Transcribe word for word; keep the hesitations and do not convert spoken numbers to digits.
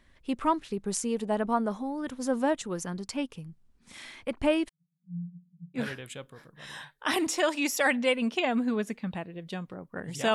He promptly perceived that upon the whole it was a virtuous undertaking. It paid... Competitive jump roper. Until you started dating Kim, who was a competitive jump roper. Yeah. So